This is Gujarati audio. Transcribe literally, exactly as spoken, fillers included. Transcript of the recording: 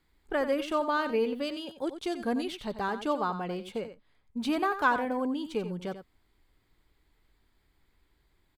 પ્રદેશોમાં રેલવેની ઉચ્ચ ઘનિષ્ઠતા જોવા મળે છે, જેના કારણો નીચે મુજબ